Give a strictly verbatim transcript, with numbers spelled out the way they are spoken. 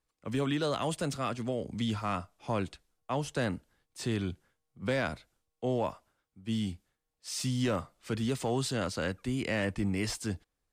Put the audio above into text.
Og vi har jo lige lavet afstandsradio, hvor vi har holdt afstand til hvert ord, vi siger. Fordi jeg forudser altså, at det er det næste,